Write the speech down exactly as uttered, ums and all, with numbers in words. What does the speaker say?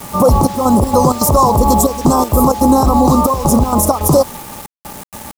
Break the gun handle on your skull. Take a jagged knife and like an animal indulge in non-stop stare.